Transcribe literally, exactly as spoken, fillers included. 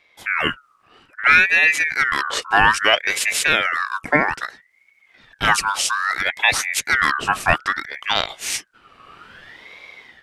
This image that is not necessarily recorded, as we see the person's image reflected in the glass.